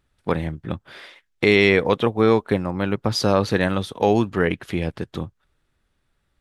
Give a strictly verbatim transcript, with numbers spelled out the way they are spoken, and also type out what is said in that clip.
por ejemplo. Eh, otro juego que no me lo he pasado serían los Outbreak, fíjate tú.